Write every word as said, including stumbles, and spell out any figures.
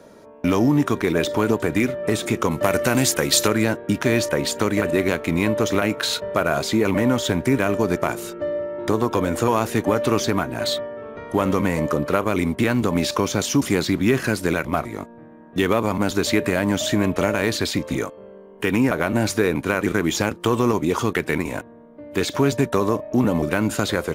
Lo único que les puedo pedir, es que compartan esta historia, y que esta historia llegue a quinientos likes, para así al menos sentir algo de paz. Todo comenzó hace cuatro semanas. Cuando me encontraba limpiando mis cosas sucias y viejas del armario. Llevaba más de siete años sin entrar a ese sitio. Tenía ganas de entrar y revisar todo lo viejo que tenía. Después de todo, una mudanza se acercó.